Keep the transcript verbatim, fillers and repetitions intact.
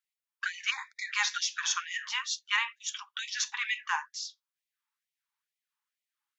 Aquests dos personatges eren constructors experimentats.